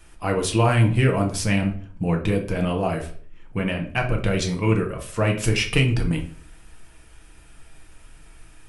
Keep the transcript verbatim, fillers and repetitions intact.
I was lying here on the sand, more dead than alive, when an appetizing odor of fried fish came to me.